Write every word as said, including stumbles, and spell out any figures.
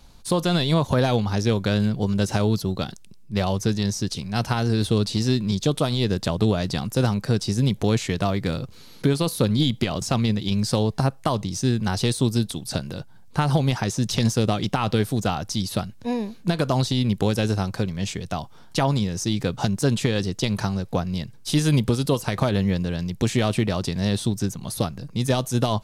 说真的，因为回来我们还是有跟我们的财务主管聊这件事情，那他是说其实你就专业的角度来讲，这堂课其实你不会学到一个比如说损益表上面的营收它到底是哪些数字组成的，它后面还是牵涉到一大堆复杂的计算，嗯，那个东西你不会在这堂课里面学到，教你的是一个很正确而且健康的观念。其实你不是做财会人员的人，你不需要去了解那些数字怎么算的，你只要知道